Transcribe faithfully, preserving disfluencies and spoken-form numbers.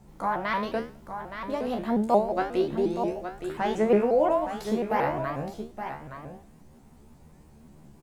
ก่อนหน้านี้ก็ก่อนหน้านี้ยังเห็นทำตัวปกติดีใครจะไปรู้หรอคิดแบบนั้นคิดแบบนั้น